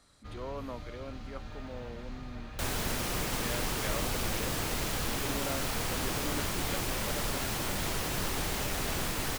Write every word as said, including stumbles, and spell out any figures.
Yo no creo en Dios como un creador de la vida. Yo tengo una explicación para hacer